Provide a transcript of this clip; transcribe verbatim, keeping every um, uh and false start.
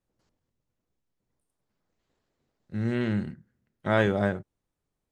امم. ايوه ايوه.